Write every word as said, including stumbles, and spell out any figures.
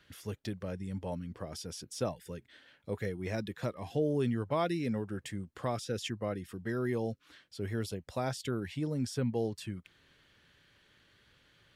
inflicted by the embalming process itself. Like, okay, we had to cut a hole in your body in order to process your body for burial. So here's a plaster healing symbol to